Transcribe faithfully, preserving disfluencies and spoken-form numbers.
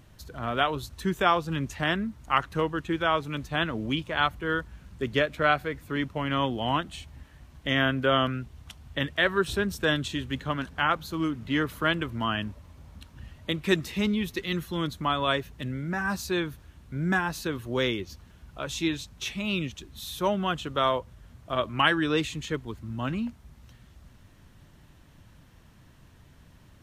Uh, that was two thousand ten, October two thousand ten, a week after the GetTraffic three point oh launch. And, um, and ever since then, she's become an absolute dear friend of mine and continues to influence my life in massive, massive ways. Uh, she has changed so much about uh, my relationship with money.